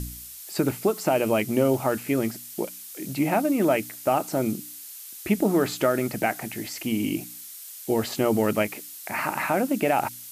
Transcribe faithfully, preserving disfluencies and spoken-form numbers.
So the flip side of like no hard feelings, what, do you have any like thoughts on people who are starting to backcountry ski or snowboard? Like how, how do they get out?